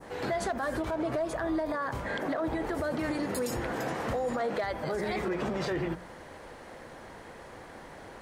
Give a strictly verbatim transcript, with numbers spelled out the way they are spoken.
Nasa Baguio kami guys, ang lala. La Union to Baguio real quick. Oh my God. Oh, real quick, hindi siya real.